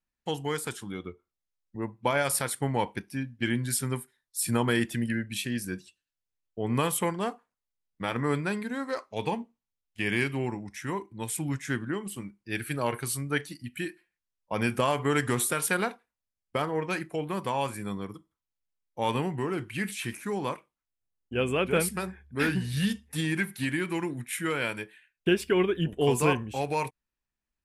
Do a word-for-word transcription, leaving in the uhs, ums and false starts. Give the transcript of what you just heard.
toz boya saçılıyordu. Böyle bayağı saçma muhabbetti. Birinci sınıf sinema eğitimi gibi bir şey izledik. Ondan sonra mermi önden giriyor ve adam geriye doğru uçuyor. Nasıl uçuyor biliyor musun? Herifin arkasındaki ipi hani daha böyle gösterseler ben orada ip olduğuna daha az inanırdım. Adamı böyle bir çekiyorlar. Ya zaten resmen böyle yiğit diye herif geriye doğru uçuyor yani. Keşke orada ip o olsaymış. Abart